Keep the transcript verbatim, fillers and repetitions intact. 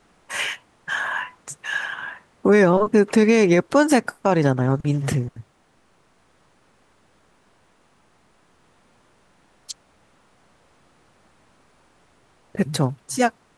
왜요? 그 되게 예쁜 색깔이잖아요, 민트. 그쵸? 치약.